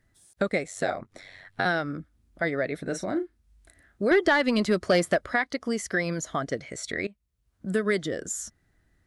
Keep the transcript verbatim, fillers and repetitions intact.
Okay, so, um, are you ready for this one? We're diving into a place that practically screams haunted history. The Ridges.